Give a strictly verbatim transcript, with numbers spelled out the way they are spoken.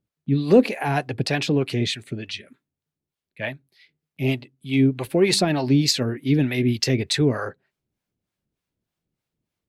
you look at the potential location for the gym, okay? And you, before you sign a lease or even maybe take a tour,